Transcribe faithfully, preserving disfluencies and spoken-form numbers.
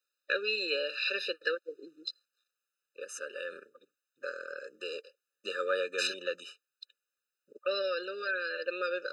قوي حرفة دولة بإيدي. يا سلام، ده دي دي هواية جميلة دي. اه اللي هو لما بيبقى